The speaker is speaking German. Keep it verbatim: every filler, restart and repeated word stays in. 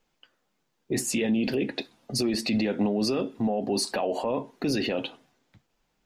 Ist sie erniedrigt, so ist die Diagnose Morbus Gaucher gesichert.